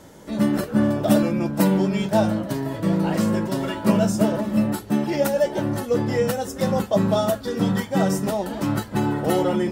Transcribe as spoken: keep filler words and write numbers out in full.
Dale una oportunidad a este pobre corazón. Quiere que tú lo quieras, que lo papaches, no digas no. Órale.